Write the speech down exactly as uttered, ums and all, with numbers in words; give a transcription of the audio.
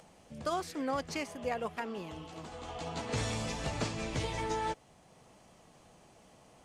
Dos noches de alojamiento.